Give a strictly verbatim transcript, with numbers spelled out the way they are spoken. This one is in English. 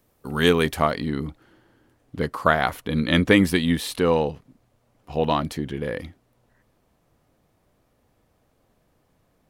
really taught you the craft and, and things that you still hold on to today?